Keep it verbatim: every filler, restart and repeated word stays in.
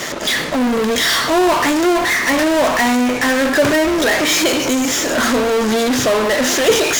Oh movie. Oh, I know, I know. I I recommend like this uh, movie from Netflix.